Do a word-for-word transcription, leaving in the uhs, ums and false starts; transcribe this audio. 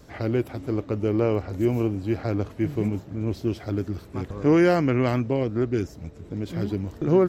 حالات حتى لا قدر الله واحد يمرض تجي حاله خفيفه ما نوصلوش حالات الخطيره. هو يعمل هو عن بعد لاباس مش حاجه مختلفه. هو